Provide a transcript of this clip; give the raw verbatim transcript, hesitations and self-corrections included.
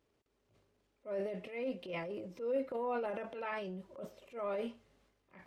Roedd y dreigiau ddwy gôl ar y blaen wrth droi ac